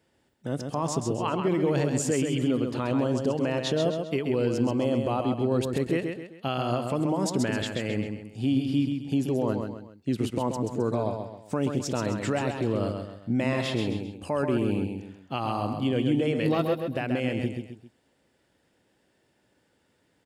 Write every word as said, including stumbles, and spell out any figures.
That's, That's possible. possible. I'm going to go ahead and say, even though the timelines don't match up, it was my man Bobby Boris Pickett uh, from the Monster Mash fame. He he he's the one. He's responsible for it all. Frankenstein, Dracula, mashing, partying, um, you know, you name it. Love it. That man. He,